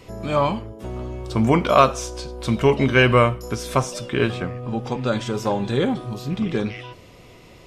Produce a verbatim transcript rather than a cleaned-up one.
Ja. Zum Wundarzt, zum Totengräber, bis fast zur Kirche. Wo kommt eigentlich der Sound her? Wo sind die denn?